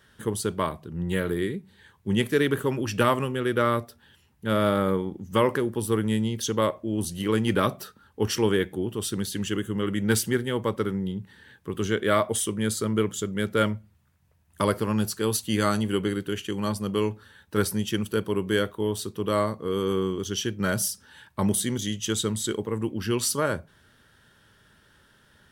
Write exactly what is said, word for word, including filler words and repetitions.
bychom se bát měli. U některých bychom už dávno měli dát velké upozornění, třeba u sdílení dat o člověku. To si myslím, že bychom měli být nesmírně opatrní, protože já osobně jsem byl předmětem elektronického stíhání v době, kdy to ještě u nás nebyl trestný čin v té podobě, jako se to dá e, řešit dnes. A musím říct, že jsem si opravdu užil své.